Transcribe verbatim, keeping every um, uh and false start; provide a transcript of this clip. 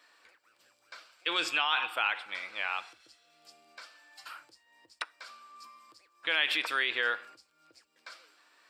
It was not, in fact, me, yeah. Good night, G three here.